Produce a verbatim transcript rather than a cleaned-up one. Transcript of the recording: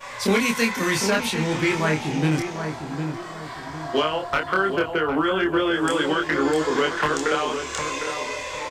So what do you think the reception will be like in Minnesota? Well, I've heard that they're really, really, really working to roll the red carpet out.